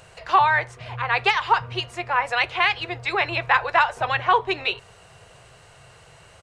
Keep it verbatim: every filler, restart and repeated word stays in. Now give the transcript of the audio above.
cards, and I get hot pizza, guys, and I can't even do any of that without someone helping me.